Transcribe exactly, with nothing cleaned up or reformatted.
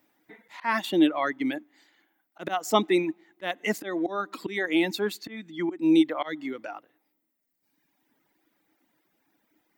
passionate argument about something that if there were clear answers to, you wouldn't need to argue about it.